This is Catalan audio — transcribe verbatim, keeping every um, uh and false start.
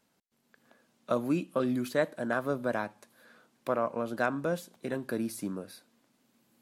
Avui el llucet anava barat, però les gambes eren caríssimes.